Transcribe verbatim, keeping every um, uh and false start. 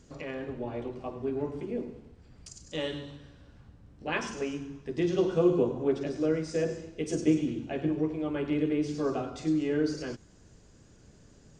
and why it'll probably work for you. And lastly, the digital codebook, which, as Larry said, it's a biggie. I've been working on my database for about two years, and I'm